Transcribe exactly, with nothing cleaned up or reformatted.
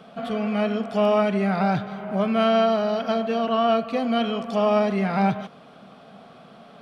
ما القارعة وما أدراك ما القارعة